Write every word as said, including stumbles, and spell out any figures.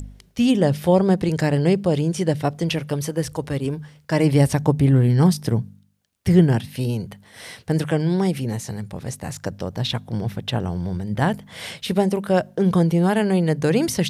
subtile forme prin care noi, părinții, de fapt încercăm să descoperim care e viața copilului nostru, tânăr fiind, pentru că nu mai vine să ne povestească tot așa cum o făcea la un moment dat și pentru că în continuare noi ne dorim să